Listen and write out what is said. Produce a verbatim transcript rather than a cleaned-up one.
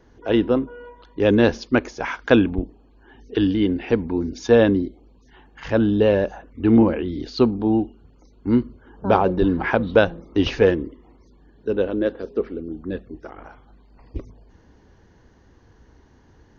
أيضا يا ناس مكسح قلبه اللي نحبه إنساني خلى دموعي يصبوا بعد المحبة إجفاني. هذا غنيتها الطفلة من البنات متاعها.